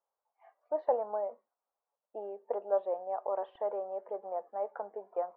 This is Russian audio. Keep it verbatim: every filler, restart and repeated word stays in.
Слышали мы и предложение о расширении предметной компетенции